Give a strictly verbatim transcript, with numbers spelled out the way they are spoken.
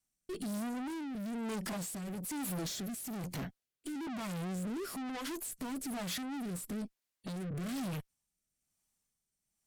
юной красавицы из высшего света, и любая из них может стать вашей невестой. Любая.